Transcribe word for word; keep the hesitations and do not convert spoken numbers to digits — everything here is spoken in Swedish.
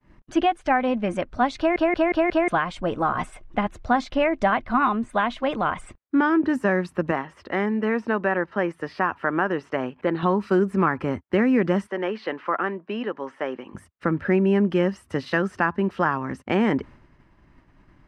To get started, visit plushcare slash weight loss. That's plushcare.com slash weight loss. Mom deserves the best, and there's no better place to shop for Mother's Day than Whole Foods Market. They're your destination for unbeatable savings, from premium gifts to show-stopping flowers and